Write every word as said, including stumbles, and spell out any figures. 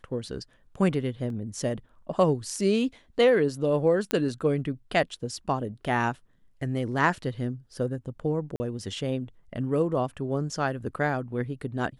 horses, pointed at him and said, "Oh, see, there is the horse that is going to catch the spotted calf." And they laughed at him so that the poor boy was ashamed and rode off to one side of the crowd where he could not